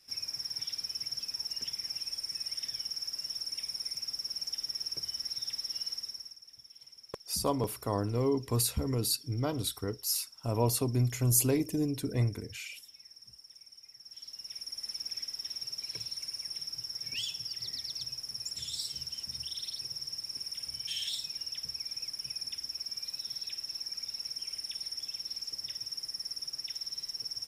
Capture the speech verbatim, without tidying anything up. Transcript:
Some of Carnot's posthumous manuscripts have also been translated into English.